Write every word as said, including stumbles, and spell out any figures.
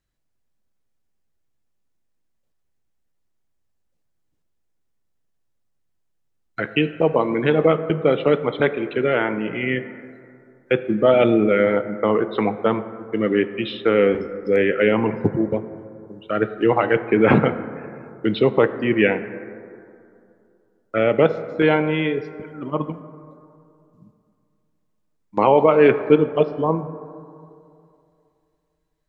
أكيد طبعا، من هنا بقى بتبدأ شوية مشاكل كده، يعني إيه، حتة بقى ال- أنت ما بقتش مهتم، أنت ما بقيتيش آه، زي أيام الخطوبة ومش عارف إيه وحاجات كده. بنشوفها كتير يعني. آه، بس يعني ستيل برضه. ما هو بقى يطلب أصلا.